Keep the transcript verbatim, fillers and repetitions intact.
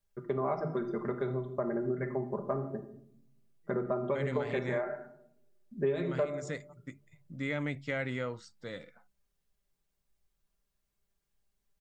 lo que uno hace, pues yo creo que eso también es muy reconfortante. Pero tanto así Bueno, con que imagine, sea, de, imagínese, di- dígame qué haría usted.